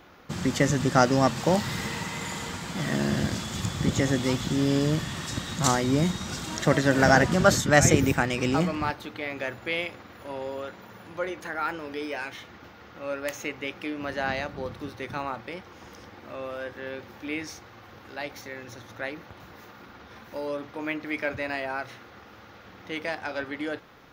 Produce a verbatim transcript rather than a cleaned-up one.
पीछे से दिखा दूँ आपको, पीछे से देखिए, हाँ ये छोटे छोटे लगा रखे हैं बस वैसे ही दिखाने के लिए। अब हम आ चुके हैं घर पे और बड़ी थकान हो गई यार, और वैसे देख के भी मज़ा आया, बहुत कुछ देखा वहाँ पे। और please like share and subscribe और कमेंट भी कर देना यार, ठीक है। अगर वीडियो